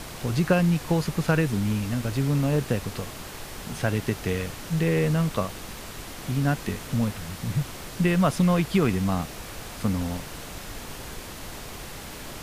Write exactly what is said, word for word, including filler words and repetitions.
こう時間に拘束されずになんか自分のやりたいことされてて、でなんかいいなって思えたんですね。でまあその勢いでまあその